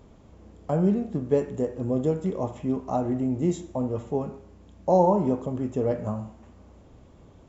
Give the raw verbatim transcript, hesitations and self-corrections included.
I'm willing to bet that a majority of you are reading this on your phone or your computer right now